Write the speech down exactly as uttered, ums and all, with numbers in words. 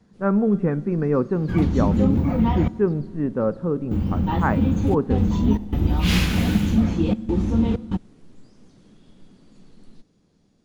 但目前并没有证据表明是政治的特定团派或者